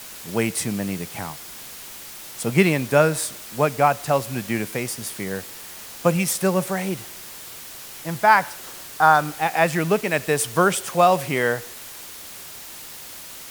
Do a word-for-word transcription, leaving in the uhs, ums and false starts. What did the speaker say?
way too many to count. So Gideon does what God tells him to do to face his fear, but he's still afraid. In fact, um, as you're looking at this, verse twelve here,